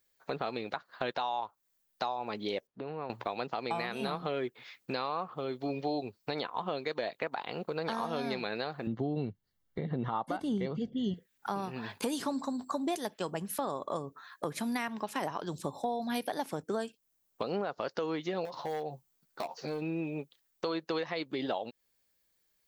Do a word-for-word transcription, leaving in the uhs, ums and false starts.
bánh phở miền Bắc hơi to to mà dẹp đúng không, còn bánh phở miền ờ, Nam nó hơi nó hơi vuông vuông, nó nhỏ hơn cái bề cái bản của nó nhỏ à. hơn nhưng mà nó hình vuông, cái hình hộp á. Thế thì kiểu... thế thì ờ, ừ. thế thì không không không biết là kiểu bánh phở ở ở trong Nam có phải là họ dùng phở khô hay vẫn là phở tươi? Vẫn là phở tươi chứ không có khô. Còn tôi tôi hay bị lộn